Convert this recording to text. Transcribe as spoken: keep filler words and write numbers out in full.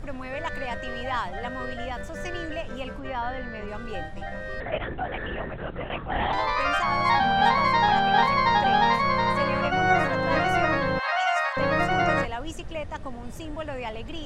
Promueve la creatividad, la movilidad sostenible y el cuidado del medio ambiente. Eran doce kilómetros de recorrido pensados como un espacio para que nos encontremos, celebremos nuestra tradición y disfrutemos juntos de la bicicleta como un símbolo de alegría.